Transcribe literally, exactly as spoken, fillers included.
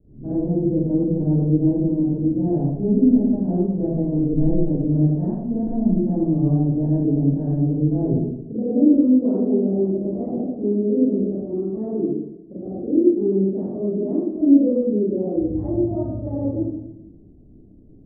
Mereka juga tahu cara lebih baik mengatur negara, jadi mereka tahu siapa yang lebih baik bagi mereka, siapa yang bisa mengelola negara dengan cara yang lebih baik. Sebagian perempuan yang datang ke T P S memilih untuk pertama kali, seperti Manisha Oja, penduduk New Delhi.